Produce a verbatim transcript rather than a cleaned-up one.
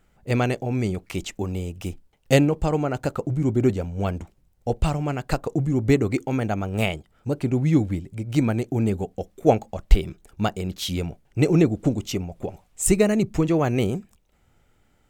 emane omiyo kech onege. En noparo mana kaka obiro bedo jamwandu. Oparo mana kaka obiro bedo gi omenda mang'eny ma kendo wiyo wil gi gima ne onego okwong otim, ma en chiemo. Ne onego kwongo chiemo mokwongo. Sigana ni puonjowa ni